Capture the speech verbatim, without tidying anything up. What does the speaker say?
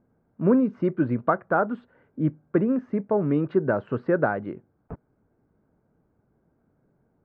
municípios impactados e principalmente da sociedade.